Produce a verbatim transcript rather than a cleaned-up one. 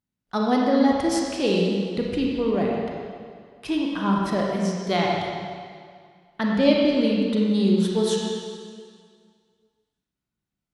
And when the letters came, the people read, "King Arthur is dead." And they believed the news was